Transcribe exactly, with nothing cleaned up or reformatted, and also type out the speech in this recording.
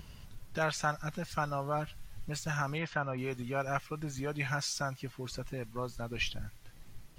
در صنعت فناور مثل همه صنایع دیگر افراد زیادی هستند که فرصت ابراز نداشته‌اند.